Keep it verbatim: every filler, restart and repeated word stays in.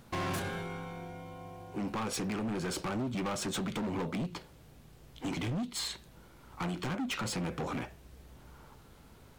Un pál se vylomil ze spaní, dívá se, co by to mohlo být. Nikde nic. Ani trávička se nepohne.